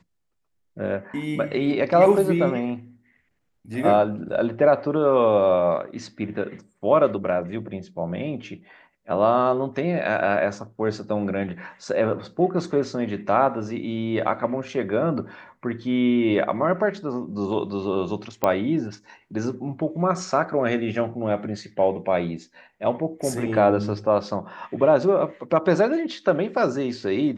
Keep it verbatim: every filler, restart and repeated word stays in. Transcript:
É, ma- E, e e aquela eu coisa vi, também, a, diga, a literatura espírita fora do Brasil, principalmente, ela não tem a- a- essa força tão grande. S- é, poucas coisas são editadas e, e acabam chegando, porque a maior parte dos, dos, dos outros países, eles um pouco massacram a religião que não é a principal do país. É um pouco complicada essa sim, situação. O Brasil, a- apesar da gente também fazer isso aí,